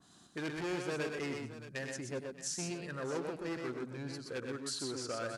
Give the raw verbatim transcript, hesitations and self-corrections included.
It appears that at eighty, Nancy had seen in a local paper the news of Edward's suicide.